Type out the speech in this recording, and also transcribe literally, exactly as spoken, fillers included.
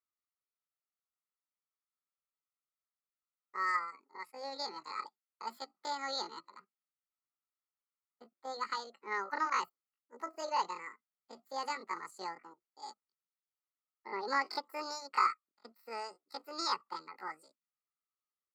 ああ、そういうゲームやからあれ。あれ設定のゲームやから。設定が入る、うん、この前、おとついぐらいかな、徹夜ジャンタマしようと思って、今、ケツにか、ケツ、ケツにやったんだ、当時。